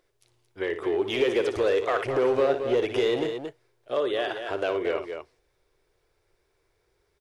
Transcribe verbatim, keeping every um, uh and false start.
Very cool. You guys got to play Ark Nova yet again? Oh, yeah. How'd that one go?